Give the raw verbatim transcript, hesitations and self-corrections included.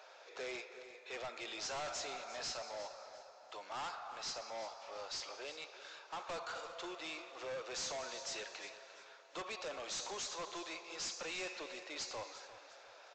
tej evangelizaciji, ne samo doma, ne samo v Sloveniji, ampak tudi v vesoljni cerkvi. Dobiti eno izkustvo tudi in sprejeti tudi tisto